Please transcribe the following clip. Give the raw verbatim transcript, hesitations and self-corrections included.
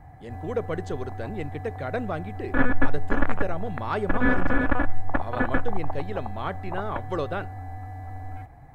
என் கூட படிச்ச ஒருத்தன் என்கிட்ட கடன் வாங்கிட்டு அதை திருப்பி தராம மாயமா மறைஞ்சிட்டான். அவன் மட்டும் என் கையில மாட்டினா அவ்வளவுதான்.